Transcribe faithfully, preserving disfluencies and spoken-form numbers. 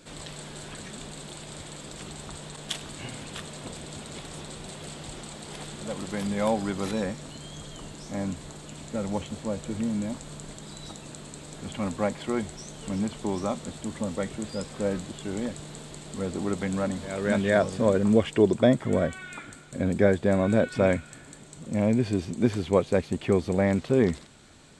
That would have been the old river there, and it's going to wash its way through here now. It's trying to break through. When this pulls up, it's still trying to break through, so it's created through here, whereas it would have been running around the outside and washed all the bank away, and it goes down like that. So, you know, this is this is what actually kills the land too.